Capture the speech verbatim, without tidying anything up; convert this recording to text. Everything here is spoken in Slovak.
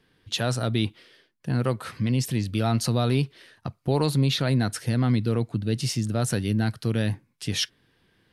čas, aby ten rok ministri zbilancovali a porozmýšľali nad schémami do roku dvetisícdvadsaťjeden, ktoré tiež